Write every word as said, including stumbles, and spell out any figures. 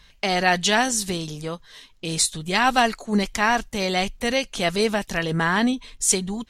Era già sveglio e studiava alcune carte e lettere che aveva tra le mani seduto